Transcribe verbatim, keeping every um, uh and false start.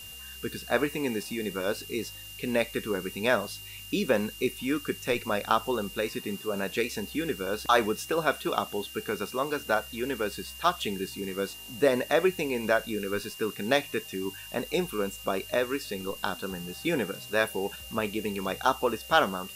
because everything in this universe is connected to everything else. Even if you could take my apple and place it into an adjacent universe, I would still have two apples, because as long as that universe is touching this universe, then everything in that universe is still connected to and influenced by every single atom in this universe. Therefore, my giving you my apple is paramount